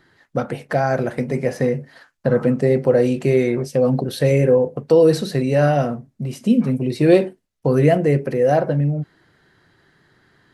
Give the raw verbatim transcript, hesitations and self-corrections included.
va a pescar, la gente que hace de repente por ahí que se va a un crucero, o todo eso sería distinto. Inclusive podrían depredar también